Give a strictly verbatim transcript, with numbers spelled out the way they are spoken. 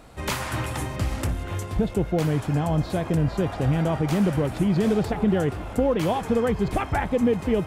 Pistol formation now on second and six. The handoff again to Brooks. He's into the secondary. forty, off to the races. Cut back at midfield.